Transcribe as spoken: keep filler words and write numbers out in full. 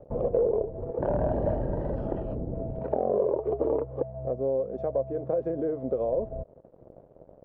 Also ich habe auf jeden Fall den Löwen drauf.